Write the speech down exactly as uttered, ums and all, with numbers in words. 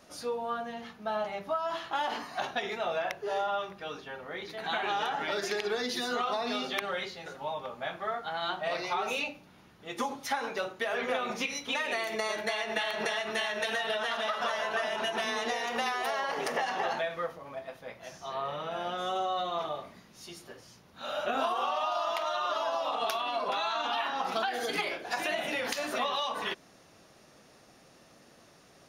소원을 말해봐. You know that um, Girls' Generation. Uh-huh. Girls' Generation. It's from Girls' Generation. It's one of a member. Uh-huh. And 광희. 독창적 별명 짓기. A member from F X. Oh, sisters.